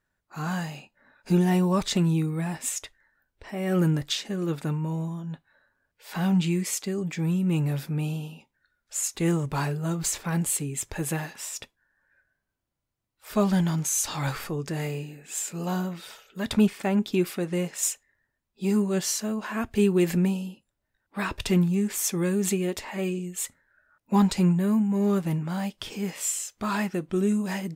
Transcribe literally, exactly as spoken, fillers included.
I, who lay watching you rest, pale in the chill of the morn, found you still dreaming of me, still by love's fancies possessed. Fallen on sorrowful days, love, let me thank you for this. You were so happy with me, wrapped in youth's roseate haze, wanting no more than my kiss by the blue edge